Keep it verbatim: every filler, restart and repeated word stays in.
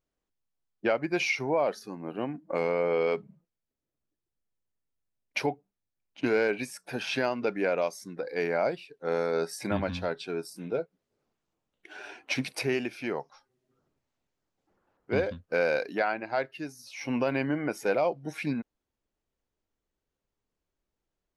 Ya bir de şu var sanırım. eee, çok e, risk taşıyan da bir yer aslında A I e, Hı sinema hı. çerçevesinde. Çünkü telifi yok. Hı Ve hı. e, yani herkes şundan emin, mesela bu film